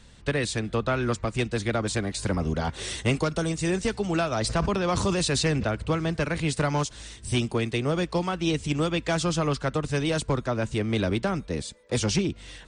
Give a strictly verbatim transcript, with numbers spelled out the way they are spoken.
Tres en total los pacientes graves en Extremadura. En cuanto a la incidencia acumulada, está por debajo de sesenta. Actualmente registramos cincuenta y nueve coma diecinueve casos a los catorce días por cada cien mil habitantes. Eso sí,